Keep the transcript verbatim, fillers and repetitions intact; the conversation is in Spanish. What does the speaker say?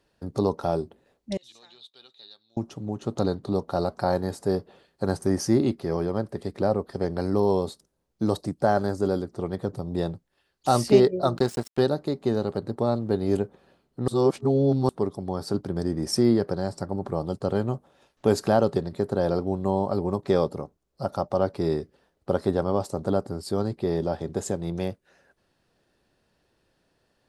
talento local. Y yo, yo Exacto. espero que haya mucho, mucho talento local acá en este, en este D C y que obviamente, que claro, que vengan los, los titanes de la electrónica también. Sí, Aunque, aunque se espera que, que de repente puedan venir los humos por como es el primer E D C y apenas están como probando el terreno, pues claro, tienen que traer alguno, alguno que otro acá para que, para que llame bastante la atención y que la gente se anime